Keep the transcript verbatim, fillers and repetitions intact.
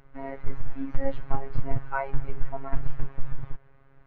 Ist diese Spalte rein informativ?